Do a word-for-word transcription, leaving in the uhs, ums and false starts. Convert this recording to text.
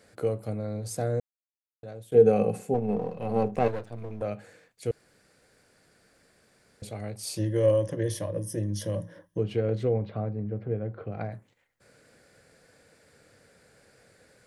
个可能三来岁的父母，然后带着他们的小孩骑一个特别小的自行车，我觉得这种场景就特别的可爱。